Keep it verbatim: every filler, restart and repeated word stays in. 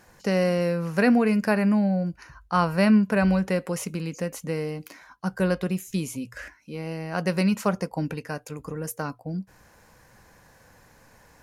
De vremuri în care nu avem prea multe posibilități de a călători fizic. E, a devenit foarte complicat lucrul ăsta acum.